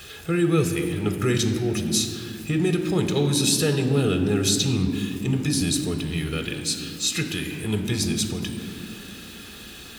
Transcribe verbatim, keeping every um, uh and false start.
Very wealthy and of great importance, he had made a point always of standing well in their esteem, in a business point of view, that is, strictly in a business point of view.